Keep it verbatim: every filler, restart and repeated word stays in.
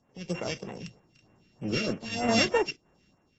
It is opening. Good. Uh,